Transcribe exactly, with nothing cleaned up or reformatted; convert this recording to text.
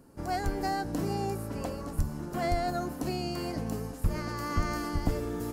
When the